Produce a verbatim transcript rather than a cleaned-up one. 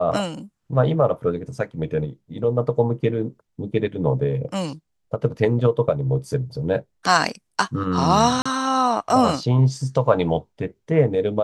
うん、まあ今のプロジェクトさっきも言ったように、いろんなとこ向ける、向けれるので、例うん。えば天井とかにも映せるんですよね。はい。あ、うん。ああ、だから寝室とかに持ってって、寝る